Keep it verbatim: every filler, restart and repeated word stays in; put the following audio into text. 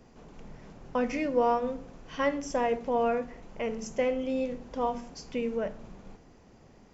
Audrey Wong Han Sai Por and Stanley Toft Stewart